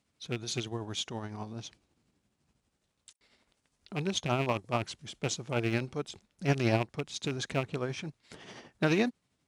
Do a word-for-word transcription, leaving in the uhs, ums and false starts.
So this is where we're storing all this. On this dialog box, we specify the inputs and the outputs to this calculation. Now the in